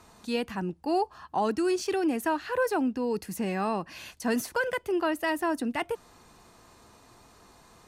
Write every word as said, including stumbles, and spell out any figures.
기에 담고 어두운 실온에서 하루 정도 두세요. 전 수건 같은 걸 싸서 좀 따뜻